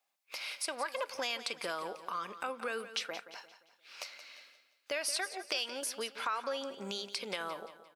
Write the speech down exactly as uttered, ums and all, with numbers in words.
So we're going to plan to go on a road trip. There are certain things we probably need to know